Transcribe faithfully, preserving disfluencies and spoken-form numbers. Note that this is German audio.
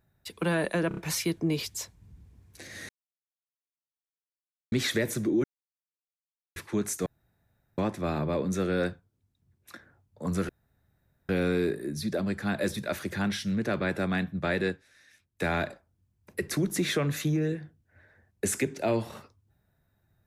oder äh, da passiert nichts? Mich schwer zu beurteilen, kurz dort, dort war, aber unsere unsere Südamerika- äh, südafrikanischen Mitarbeiter meinten beide, da tut sich schon viel. Es gibt auch